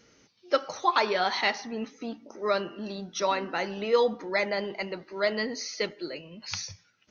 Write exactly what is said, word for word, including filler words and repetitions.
The choir has been frequently joined by Leo Brennan and the Brennan siblings.